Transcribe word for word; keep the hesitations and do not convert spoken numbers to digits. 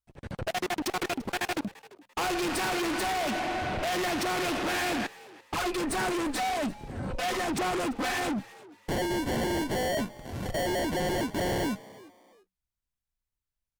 Are you down you dig? Electronic pen! Are you down you dig? Electronic pen! Electronic pen! Electronic pen!